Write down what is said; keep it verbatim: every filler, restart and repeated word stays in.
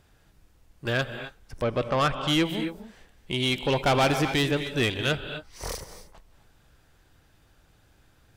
né? Você pode botar um arquivo e colocar vários I Ps dentro dele, né?